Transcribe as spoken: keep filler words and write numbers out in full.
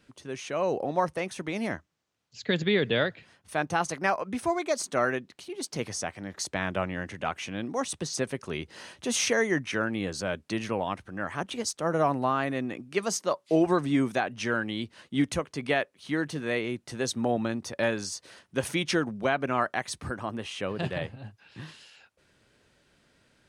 to the show. Omar, thanks for being here. It's great to be here, Derek. Fantastic. Now, before we get started, can you just take a second and expand on your introduction and more specifically, just share your journey as a digital entrepreneur? How'd you get started online and give us the overview of that journey you took to get here today to this moment as the featured webinar expert on this show today?